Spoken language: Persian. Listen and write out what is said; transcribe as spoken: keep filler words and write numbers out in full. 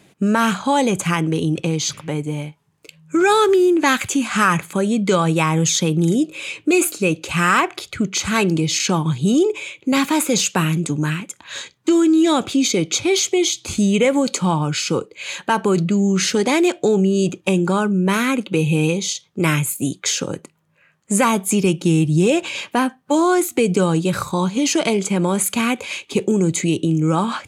محال تن به این عشق بده. رامین وقتی حرفای دایه رو شنید مثل کبک تو چنگ شاهین نفسش بند اومد. دنیا پیش چشمش تیره و تار شد و با دور شدن امید انگار مرگ بهش نزدیک شد. زد زیر گریه و باز به دایه خواهش و التماس کرد که اونو توی این راه